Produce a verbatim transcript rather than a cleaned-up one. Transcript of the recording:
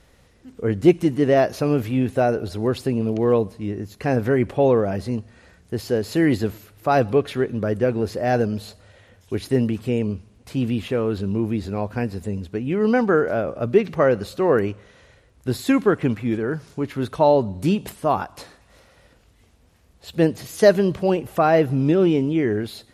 or addicted to that. Some of you thought it was the worst thing in the world. It's kind of very polarizing. This uh, series of five books written by Douglas Adams, which then became T V shows and movies and all kinds of things. But you remember uh, a big part of the story, the supercomputer, which was called Deep Thought, spent seven point five million years